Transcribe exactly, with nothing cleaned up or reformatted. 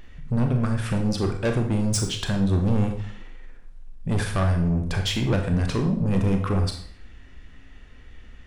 None of my friends would ever be in such terms with me. If I'm touchy like a nettle, may they grasp